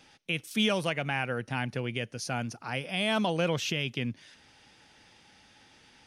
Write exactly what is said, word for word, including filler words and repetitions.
it feels like a matter of time till we get the Suns. I am a little shaken